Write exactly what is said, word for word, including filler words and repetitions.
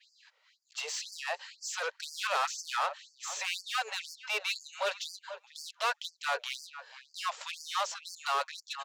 जिसमें सरकार आसिया सेवानिवृत्ति दी उम्र च वाधा कीता गया या फिर नागरिकां